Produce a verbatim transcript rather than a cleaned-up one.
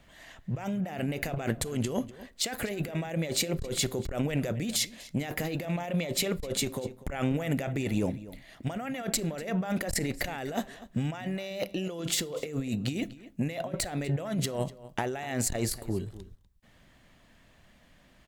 Bang' dar ne kabar tonjo chakre higa mar mia achiel prochiko prang'wen gabich nyaka higa mar mia achiel prochiko prang'wen gabiriyo. Mano ne otimore bang' ka sirikal mane locho e wigi ne otame donjo Alliance High School.